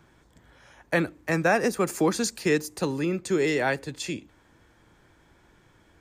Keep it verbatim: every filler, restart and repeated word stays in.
And and that is what forces kids to lean to A I to cheat.